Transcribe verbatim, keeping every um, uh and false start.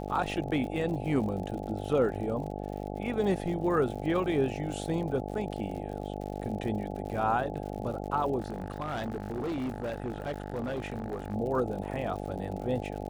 I should be inhuman to desert him, even if he were as guilty as you seem to think he is," continued the guide, but I was inclined to believe that his explanation was more than half an invention.